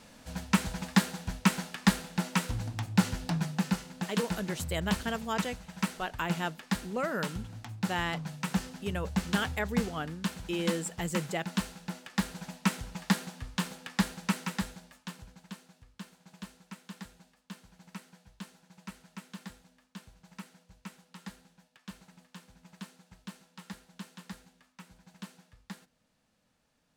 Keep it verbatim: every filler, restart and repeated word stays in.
I don't understand that kind of logic, but I have learned that, you know, not everyone is as adept.